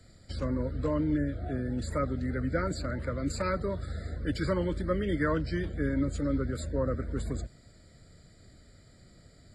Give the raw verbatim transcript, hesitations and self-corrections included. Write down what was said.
Sono donne in stato di gravidanza anche avanzato e ci sono molti bambini che oggi non sono andati a scuola per questo.